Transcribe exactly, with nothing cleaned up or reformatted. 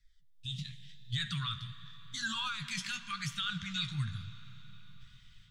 ٹھیک ہے، یہ توڑا تو یہ لا ہے کس کا؟ پاکستان پینل کوڈ کا.